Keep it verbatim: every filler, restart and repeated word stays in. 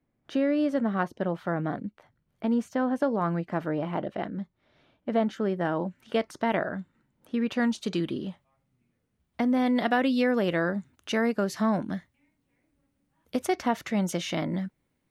Jerry is in the hospital for a month, and he still has a long recovery ahead of him. Eventually, though, he gets better. He returns to duty. And then, about a year later, Jerry goes home. It's a tough transition,